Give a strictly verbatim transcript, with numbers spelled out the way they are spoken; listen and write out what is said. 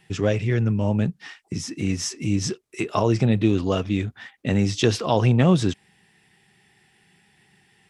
He's right here in the moment. He's, he's, he's, all he's going to do is love you. And he's just, all he knows is